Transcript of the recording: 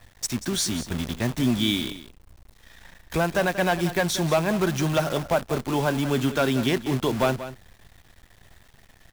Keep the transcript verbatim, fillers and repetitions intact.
institusi pendidikan tinggi. Kelantan akan agihkan sumbangan berjumlah empat perpuluhan lima juta ringgit untuk bantuan